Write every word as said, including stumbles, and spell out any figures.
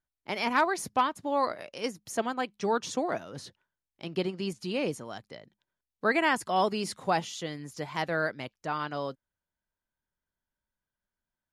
And and how responsible is someone like George Soros in getting these D As elected? We're going to ask all these questions to Heather Mac Donald.